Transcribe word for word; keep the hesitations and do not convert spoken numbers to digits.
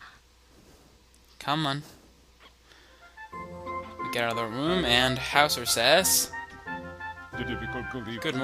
Come on. We get out of the room, and Hauser says, Good morning.